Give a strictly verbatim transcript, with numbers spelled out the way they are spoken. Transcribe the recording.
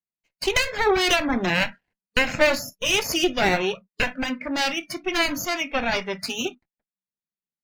Ti'n anghywir am hynna, achos es i fel ac mae'n cymeryd tipyn o amser i gyrraedd y tŷ.